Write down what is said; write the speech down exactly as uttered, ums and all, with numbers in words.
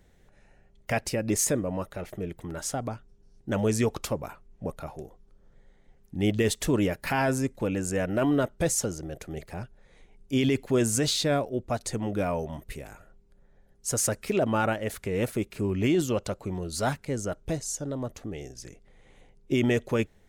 kati ya Desemba mwaka elfu mbili kumi na saba na mwezi Oktoba mwaka huu. Ni desturi ya kazi kuelezea namna pesa zimetumika ili kuwezesha upate mgao mpya. Sasa kila mara F K F ikiulizwa takwimu zake za pesa na matumizi, imekuwa